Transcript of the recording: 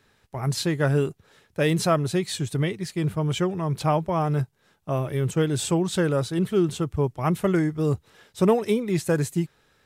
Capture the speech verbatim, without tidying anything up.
brandsikkerhed. Der indsamles ikke systematiske informationer om tagbrande og eventuelle solcellers indflydelse på brandforløbet, så nogen egentlig statistik